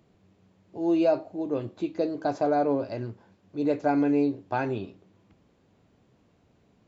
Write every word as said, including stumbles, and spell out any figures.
Oyakodon, Chicken and Mediterranean Penne